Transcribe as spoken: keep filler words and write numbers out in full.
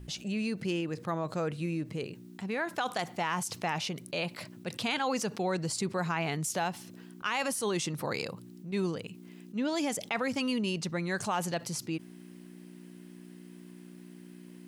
U U P with promo code U U P. Have you ever felt that fast fashion ick, but can't always afford the super high-end stuff? I have a solution for you. Nuuly. Nuuly has everything you need to bring your closet up to speed.